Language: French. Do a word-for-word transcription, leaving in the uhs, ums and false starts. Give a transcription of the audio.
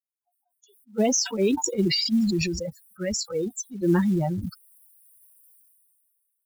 Braithwaite est le fils de Joseph Braithwaite et de Mary Ann.